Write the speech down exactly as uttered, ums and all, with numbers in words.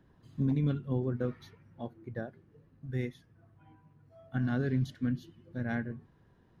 Minimal overdubs of guitar, bass, and other instruments were added.